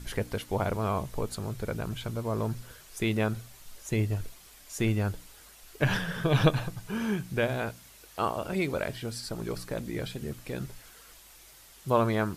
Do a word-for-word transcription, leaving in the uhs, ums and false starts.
És kettes pohár van a polcomon, töredelmesen bevallom. Szégyen, szégyen, szégyen. De a Jégvarázs is azt hiszem, hogy Oscar díjas egyébként. Valamilyen